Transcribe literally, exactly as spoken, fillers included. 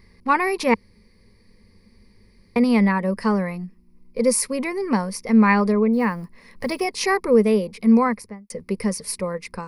Monterey Jack any annatto coloring. It is sweeter than most and milder when young, but it gets sharper with age and more expensive because of storage costs.